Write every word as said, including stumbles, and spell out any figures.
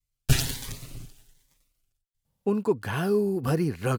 उनको घाउभरि रगत